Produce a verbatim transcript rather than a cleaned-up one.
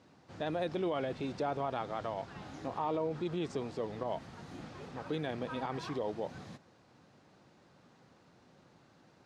ဒါပေမဲ့အဲ့လိုကလည်းဖြေကြားသွားတာကတော့နော်အားလုံးပြည့်ပြည့်စုံစုံတော့မပေးနိုင်မဲ့အင်အားမရှိတော့ဘူးပေါ့